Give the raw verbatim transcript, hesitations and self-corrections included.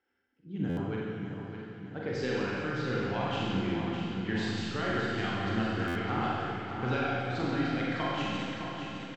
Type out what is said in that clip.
You know, when like I said, when I first started watching you, your subscriber count was not very high, 'cause I for some reason I caught you